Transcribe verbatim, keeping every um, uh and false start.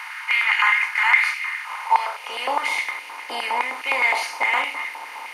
per altars votius i un pedestal